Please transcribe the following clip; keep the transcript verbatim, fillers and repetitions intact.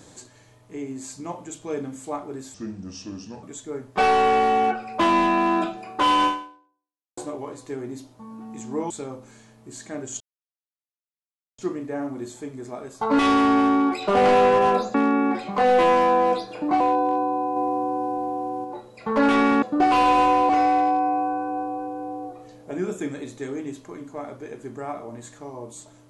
He's not just playing them flat with his fingers, so he's not just going. That's not what he's doing. He's he's roll, so he's kind of strumming down with his fingers like this. And the other thing that he's doing is putting quite a bit of vibrato on his chords.